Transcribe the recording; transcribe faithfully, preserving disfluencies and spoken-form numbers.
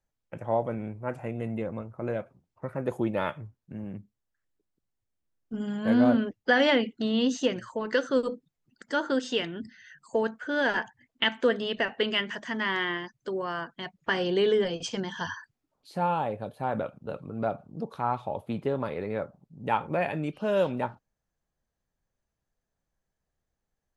อาจจะเพราะว่ามันน่าจะใช้เงินเยอะมั้งเขาเลยแบบค่อนข้างจะคุยนานอืมอืมแล้วก็แล้วอย่างนี้เขียนโค้ดก็คือก็คือเขียนโค้ดเพื่อแอปตัวนี้แบบเป็นการพัฒนาตัวแอปไปเรื่อยๆใช่ไหมคะใช่ครับใช่แบบแบบมันแบบลูกค้าขอฟีเจอร์ใหม่อะไรเงี้ยแบบอยากได้อันนี้เพิ่มอยาก